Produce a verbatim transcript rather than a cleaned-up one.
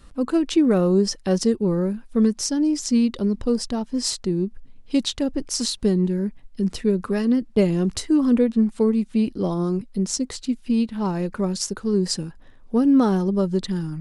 Okochee rose, as it were, from its sunny seat on the post office stoop, hitched up its suspender, and threw a granite dam two hundred and forty feet long and sixty feet high across the Colusa, one mile above the town.